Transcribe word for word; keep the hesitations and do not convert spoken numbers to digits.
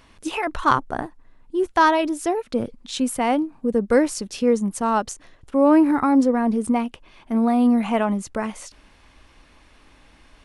"Dear Papa, you thought I deserved it," she said, with a burst of tears and sobs, throwing her arms around his neck and laying her head on his breast.